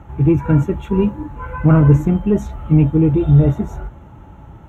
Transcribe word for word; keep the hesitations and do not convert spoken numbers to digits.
It is conceptually one of the simplest inequality indices.